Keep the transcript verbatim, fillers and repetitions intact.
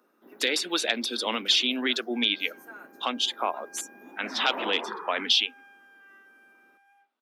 Data was entered on a machine-readable medium, punched cards, and tabulated by machine.